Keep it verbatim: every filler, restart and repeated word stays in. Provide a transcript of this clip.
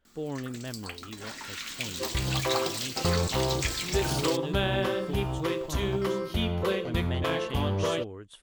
Born in memory, what has changed? This old man, he played too. He played knick-knack on my swords.